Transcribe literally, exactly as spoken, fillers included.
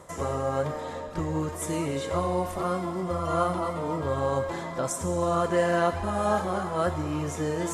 tut sich auf Allah, Allah, das Tor der Paradieses